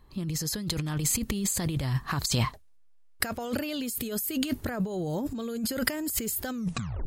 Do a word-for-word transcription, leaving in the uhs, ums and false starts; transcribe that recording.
yang disusun jurnalis Siti Sadida Hafsyah. Kapolri Listio Sigit Prabowo meluncurkan sistem